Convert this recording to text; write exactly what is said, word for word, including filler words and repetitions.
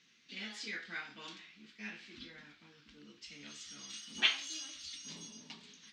That's your problem. You've got to figure out all of the little tails going.